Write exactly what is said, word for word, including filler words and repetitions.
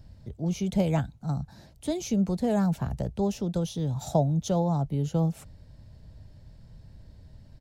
无需退让啊。遵循不退让法的多数都是红州啊，比如说